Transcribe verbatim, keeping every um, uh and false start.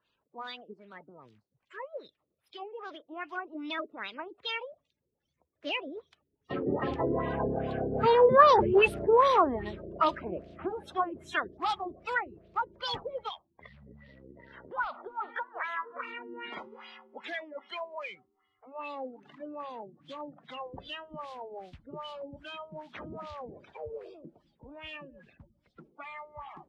Flying is in my bones. Hurry! Scaredy will be airborne in no time, right, Scaredy? Scaredy? I don't know, he's gone. Okay, hillside search, level three. Let's go, Hugo! Go, go, go! Okay, we're going. Whoa, whoa, don't go, yellow. Whoa, no, whoa, whoa. Wow.